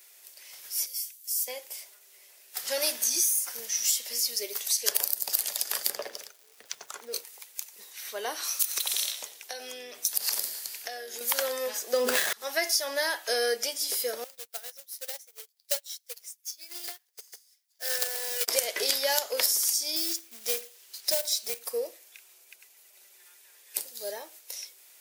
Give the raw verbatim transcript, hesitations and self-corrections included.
six, sept. J'en ai dix. Je sais pas si vous allez tous les voir. Bon. Voilà. Euh, euh, je vous en montre. Donc, en fait, il y en a euh, des différents. Donc, par exemple, ceux-là, c'est des touch textiles. Euh, et il y a aussi des touch déco. Voilà.